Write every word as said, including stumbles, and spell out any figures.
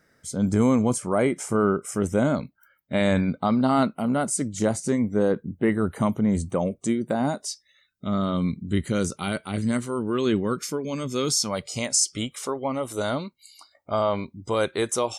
and doing what's right for, for them. And I'm not, I'm not suggesting that bigger companies don't do that. Um, because I, I've never really worked for one of those, so I can't speak for one of them. Um, but it's a